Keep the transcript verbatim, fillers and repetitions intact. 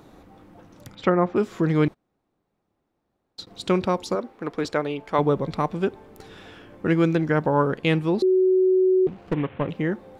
Starting off with, we're going to go ahead stone top slab. We're going to place down a cobweb on top of it. We're going to go ahead and then grab our anvils from the front here.